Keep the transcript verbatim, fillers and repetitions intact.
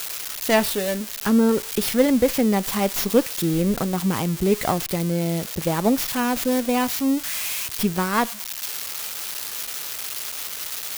Sehr schön. Amel, ich will ein bisschen in der Zeit zurückgehen und nochmal einen Blick auf deine Bewerbungsphase werfen. Die war